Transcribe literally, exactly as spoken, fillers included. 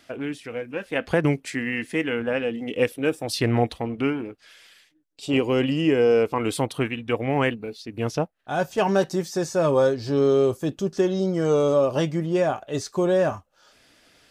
E sur L neuf, et après, donc, tu fais le, là, la ligne F neuf, anciennement trente-deux, euh, qui relie euh, enfin, le centre-ville de Rouen à Elbeuf, c'est bien ça? Affirmatif, c'est ça, ouais. Je fais toutes les lignes euh, régulières et scolaires